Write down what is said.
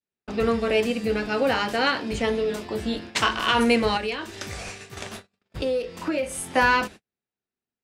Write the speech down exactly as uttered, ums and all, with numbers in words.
Non vorrei dirvi una cavolata dicendovelo così a, a memoria. E questa